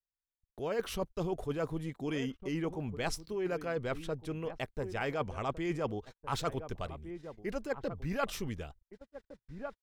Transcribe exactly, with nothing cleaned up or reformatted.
কয়েক সপ্তাহ খোঁজাখুঁজি করেই এইরকম ব্যস্ত এলাকায় ব্যবসার জন্য একটা জায়গা ভাড়া পেয়ে যাব আশা করতে পারিনি। এটা তো একটা বিরাট সুবিধা!